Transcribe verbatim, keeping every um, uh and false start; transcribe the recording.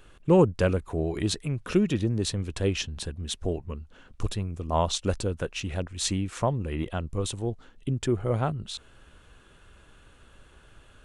"Lord Delacour is included in this invitation," said Miss Portman, putting the last letter that she had received from Lady Anne Percival into her hands.